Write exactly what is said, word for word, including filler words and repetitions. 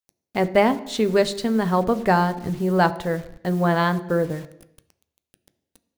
At that she wished him the help of God, and he left her and went on further.